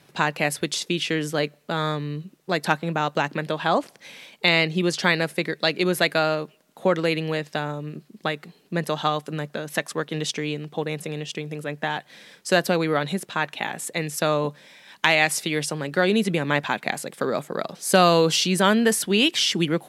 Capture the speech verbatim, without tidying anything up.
podcast, which features like um, like talking about Black mental health. And he was trying to figure, like, it was like a correlating with um, like mental health and like the sex work industry and the pole dancing industry and things like that. So that's why we were on his podcast. And so I asked Fierce, I'm like, girl, you need to be on my podcast, like for real, for real. So she's on this week. She, we rec-